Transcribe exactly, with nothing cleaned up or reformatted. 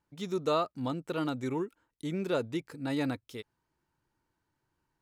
ಮುಗಿದುದ ಮಂತ್ರಣದಿರುಳ್ Indra ದಿಕ್ ನಯನಕ್ಕೆ